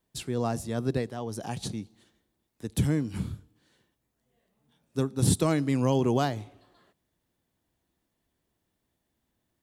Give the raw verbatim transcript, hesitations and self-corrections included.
just realized the other day that was actually the tomb. The, the stone being rolled away.